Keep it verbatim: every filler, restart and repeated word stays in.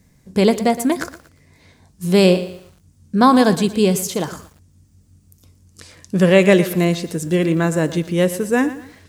פלט בעצמך, ומה אומר ה-ג'י פי אס שלך? ורגע לפני שתסביר לי מה זה ה-ג'י פי אס הזה,